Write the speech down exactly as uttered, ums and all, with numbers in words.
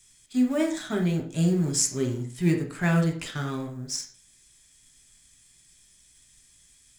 He went hunting aimlessly through the crowded columns.